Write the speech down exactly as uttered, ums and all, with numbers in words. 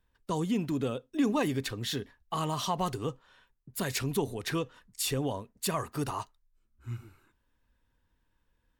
到印度的另外一个城市阿拉哈巴德，再乘坐火车前往加尔各答。嗯